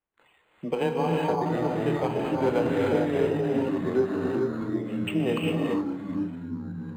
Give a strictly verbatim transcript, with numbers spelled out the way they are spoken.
Bref, chapitre fait partie de la série de Pinhead.